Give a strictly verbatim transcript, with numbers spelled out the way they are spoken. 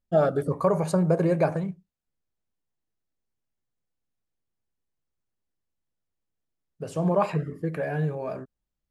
آه، بيفكروا في حسام البدري يرجع تاني. بس هو مرحب بالفكره، يعني هو